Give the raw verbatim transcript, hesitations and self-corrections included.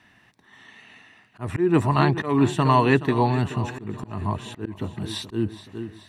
Han flydde från anklagelserna av rättegången som skulle kunna ha slutat med stup.